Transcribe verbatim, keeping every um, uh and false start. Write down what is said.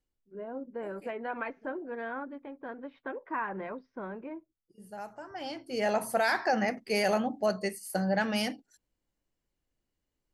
Meu Deus, Porque ainda mais sangrando e tentando estancar, né? O sangue. exatamente, ela fraca, né? Porque ela não pode ter esse sangramento.